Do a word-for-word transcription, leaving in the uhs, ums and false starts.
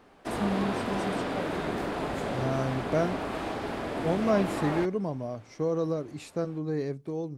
Yani ben online seviyorum ama şu aralar işten dolayı evde olmuyorum.